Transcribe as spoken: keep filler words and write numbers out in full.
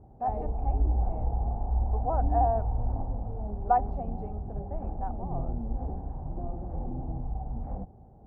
That just came to him. But what a life-changing sort of thing that was.